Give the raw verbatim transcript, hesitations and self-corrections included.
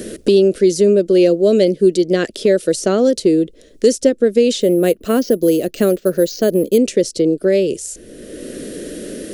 Being presumably a woman who did not care for solitude, this deprivation might possibly account for her sudden interest in Grace.